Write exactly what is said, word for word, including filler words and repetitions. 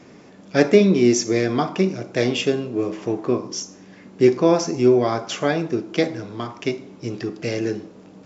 I think is where market attention will focus because you are trying to get the market into balance.